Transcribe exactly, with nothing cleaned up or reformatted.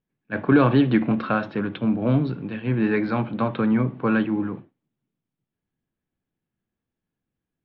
La couleur vive du contraste et le ton bronze dérivent des exemples d'Antonio Pollaiuolo.